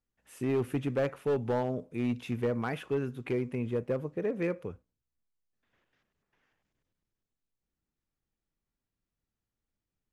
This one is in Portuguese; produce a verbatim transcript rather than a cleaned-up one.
Se o feedback for bom e tiver mais coisas do que eu entendi, até eu vou querer ver, pô.